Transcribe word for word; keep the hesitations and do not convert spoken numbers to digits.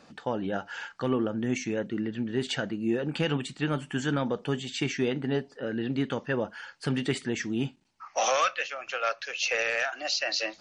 Tolia, Gololam Nushu, the Lidim Chadi, and Kero, which is not to the number Toji Chishu and Lidim Topeva, some details. Oh, the Jonjula to chair and essence